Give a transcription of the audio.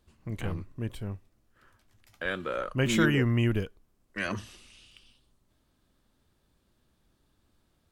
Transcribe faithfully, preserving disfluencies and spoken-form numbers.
Okay, um, me too. And uh, make sure you it. mute it. Yeah.